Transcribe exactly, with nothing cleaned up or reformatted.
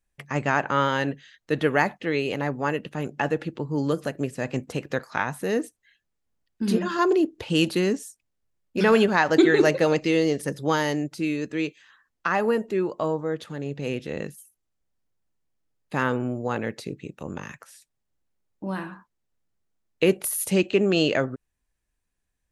I got on the directory and I wanted to find other people who looked like me so I can take their classes. Mm-hmm. Do you know how many pages, you know, when you have like, you're like going through and it says one, two, three, I went through over twenty pages, found one or two people max. Wow. It's taken me a